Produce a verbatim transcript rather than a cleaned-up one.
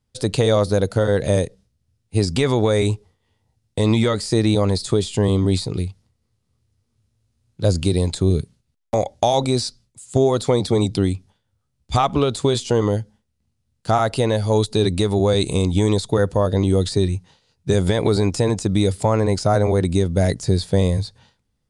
the chaos that occurred at his giveaway in New York City on his Twitch stream recently. Let's get into it. On August fourth, twenty twenty-three, popular Twitch streamer Kai Cenat hosted a giveaway in Union Square Park in New York City. The event was intended to be a fun and exciting way to give back to his fans.